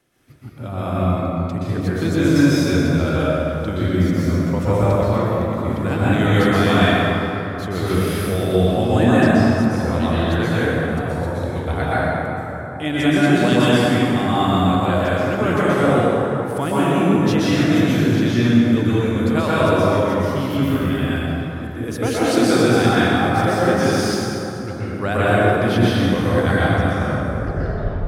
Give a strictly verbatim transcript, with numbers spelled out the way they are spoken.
um, taking care of business and uh, doing some profile work. And New York is my sort of whole homeland. Spent a lot of years there. I go back. And as I mentioned, um, whenever I travel, finding gyms, gym building hotels is key for me. Especially since at the time I started this radical addition program.